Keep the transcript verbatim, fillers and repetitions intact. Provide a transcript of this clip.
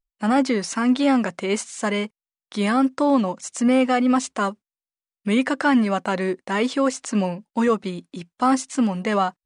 ななじゅうさんぎあんが提出され、議案等の説明がありました。むいかかんにわたる代表質問及び一般質問では、